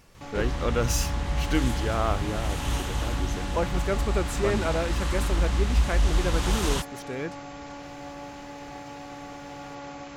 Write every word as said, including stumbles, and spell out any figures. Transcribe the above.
Vielleicht auch das. Stimmt, ja, ja. Oh, ich muss ganz kurz erzählen, Alter, ich habe gestern seit Ewigkeiten wieder bei Domino's bestellt.